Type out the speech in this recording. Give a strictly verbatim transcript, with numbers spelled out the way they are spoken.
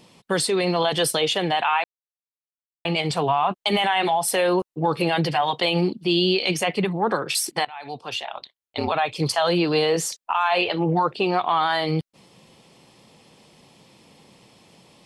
pursuing the legislation that I sign into law. And then I am also working on developing the executive orders that I will push out. And what I can tell you is I am working on